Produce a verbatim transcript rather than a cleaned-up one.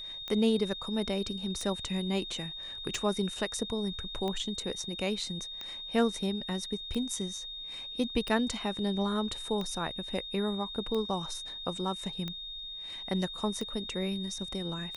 the need of accommodating himself to her nature, which was inflexible in proportion to its negations, held him as with pincers. He had begun to have an alarmed foresight of her irrevocable loss of love for him, and the consequent dreariness of their life.